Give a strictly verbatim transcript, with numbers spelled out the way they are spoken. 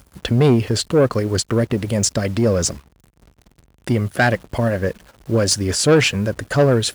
to me, historically, was directed against idealism. The emphatic part of it was the assertion that the colors